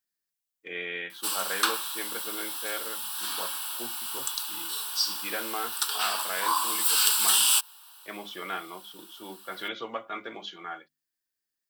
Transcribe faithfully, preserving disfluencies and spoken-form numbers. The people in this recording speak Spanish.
Eh, sus arreglos siempre suelen ser tipo, acústicos y, y tiran más a atraer al público, pues más emocional, ¿no? Su, sus canciones son bastante emocionales.